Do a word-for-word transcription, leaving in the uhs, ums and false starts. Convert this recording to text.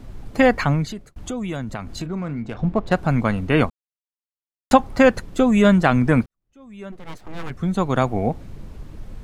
석태 당시 특조위원장, 지금은 이제 헌법재판관인데요. 석태 특조위원장 등 특조위원들의 성향을 분석을 하고